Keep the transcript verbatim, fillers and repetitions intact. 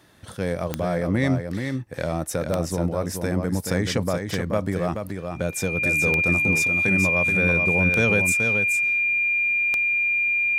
אחרי ארבעה ימים, הצעדה הזו אמורה להסתיים במוצאי שבת בבירה, בעצרת הזדהות. אנחנו משוחחים עם הרב דורון פרץ.